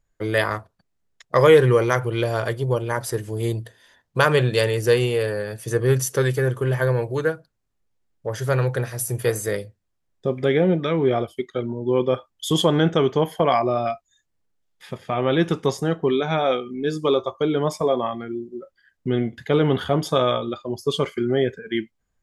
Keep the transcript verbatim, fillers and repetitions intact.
ولاعة، اغير الولاعة كلها، اجيب ولاعة بسلفوهين. بعمل يعني زي فيزابيلتي ستادي كده لكل حاجة موجودة، واشوف انا ممكن احسن فيها ازاي. طب ده جامد قوي على فكرة الموضوع ده، خصوصا ان انت بتوفر على ف- في عملية التصنيع كلها نسبة لا تقل مثلا عن ال... من بتتكلم من خمسة ل خمستاشر في المية تقريبا.